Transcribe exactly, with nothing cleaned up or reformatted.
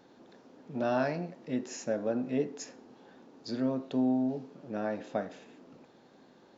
nine eight seven eight Zero two nine five